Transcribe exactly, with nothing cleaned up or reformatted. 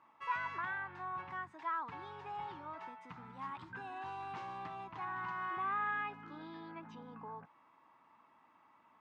様の春日を入れよってつぶやいてた大好きなイチゴ